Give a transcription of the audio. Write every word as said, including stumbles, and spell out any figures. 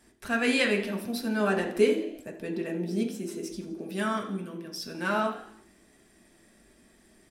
Travailler avec un fond sonore adapté, ça peut être de la musique si c'est ce qui vous convient, ou une ambiance sonore.